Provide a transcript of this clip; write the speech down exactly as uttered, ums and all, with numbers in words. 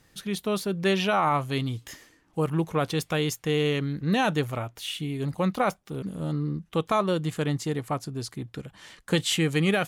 Hristos deja a venit. Ori lucrul acesta este neadevărat și în contrast, în totală diferențiere față de Scriptură. Căci venirea